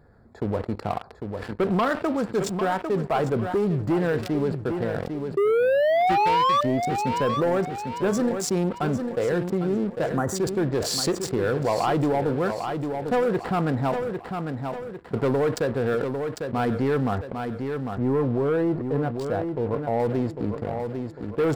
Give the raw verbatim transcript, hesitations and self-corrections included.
to what he taught. To what he but Martha was distracted Martha was by distracted the big dinner the she was preparing. She was She came to Jesus and said, Lord, doesn't it seem unfair to you that my sister just sits here while I do all the work? Tell her to come and help. But the Lord said to her, my dear Martha, my dear Martha, you are worried and upset over all these details. There was